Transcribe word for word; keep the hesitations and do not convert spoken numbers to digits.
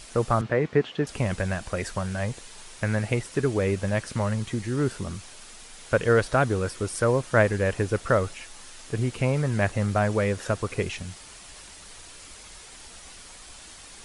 So Pompey pitched his camp in that place one night, and then hasted away the next morning to Jerusalem. But Aristobulus was so affrighted at his approach, that he came and met him by way of supplication.